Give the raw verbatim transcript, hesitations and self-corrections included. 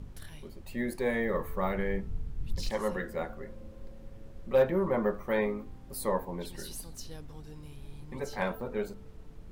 Was it Tuesday or Friday? I can't remember exactly. But I do remember praying the Sorrowful Mysteries. In the pamphlet, there's a